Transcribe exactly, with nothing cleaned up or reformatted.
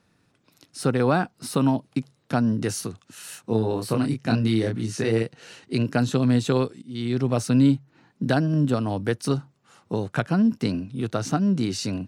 それはその一環です。おその一環でやびせ印鑑証明書ゆるばすに男女の別おかかんてんゆたさんでいしん